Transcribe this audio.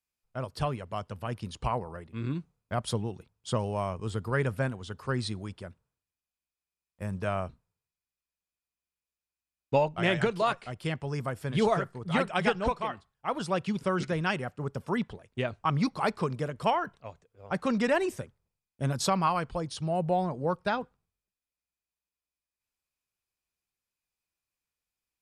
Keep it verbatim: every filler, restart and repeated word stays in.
That'll tell you about the Vikings' power rating. Mm-hmm. Absolutely. So uh, it was a great event. It was a crazy weekend. And, uh, well, man, I, good I, luck. I, I can't believe I finished. You are. With, I, I got no cooking. cards. I was like you Thursday night after with the free play. Yeah. I'm you. I couldn't get a card. Oh, oh. I couldn't get anything. And then somehow I played small ball and it worked out.